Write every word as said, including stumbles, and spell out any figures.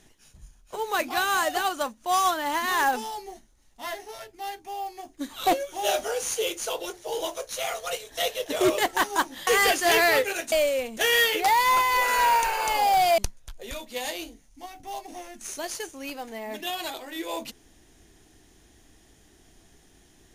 Oh my, my God, that was a fall and a half. My bum. I hurt my bum. I've never seen someone fall off a chair. What do you think you're doing? It just hit under the hey. Hey! Yay! Are you okay? My bum hurts. Let's just leave him there. Banana, are you okay?